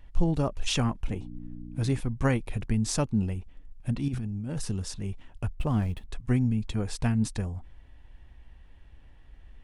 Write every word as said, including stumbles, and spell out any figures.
pulled up sharply, as if a brake had been suddenly and even mercilessly applied to bring me to a standstill.